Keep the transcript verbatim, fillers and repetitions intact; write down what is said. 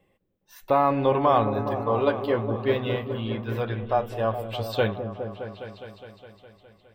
Stan normalny, tylko lekkie ogłupienie i dezorientacja w przestrzeni.